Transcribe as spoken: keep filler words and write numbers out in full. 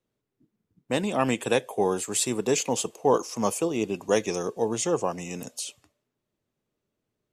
Many Army Cadet Corps receive additional support from affiliated Regular or Reserve Army units.